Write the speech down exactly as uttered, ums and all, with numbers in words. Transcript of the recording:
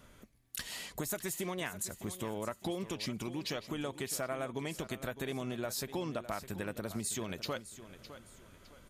Questa testimonianza, questo racconto ci introduce a quello che sarà l'argomento che tratteremo nella seconda parte della trasmissione, cioè